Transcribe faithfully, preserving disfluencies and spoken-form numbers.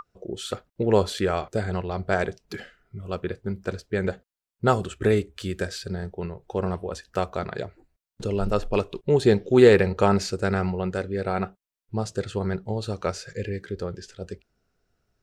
kuussa ulos ja tähän ollaan päädytty. Me ollaan pidetty nyt tällaista pientä nauhoitusbreikkiä tässä näin kun koronavuosi takana ja nyt ollaan taas palattu uusien kujeiden kanssa. Tänään mulla on täällä vieraana Master Suomen osakas rekrytointistrategia